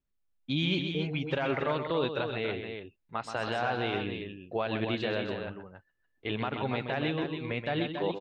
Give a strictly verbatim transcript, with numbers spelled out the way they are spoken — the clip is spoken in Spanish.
y un vitral roto detrás de él, más allá del cual brilla la luna. El marco metálico, metálico